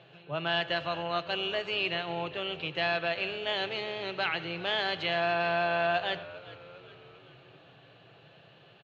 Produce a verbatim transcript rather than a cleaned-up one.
وما تفرق الذين أوتوا الكتاب إلا من بعد ما جاءت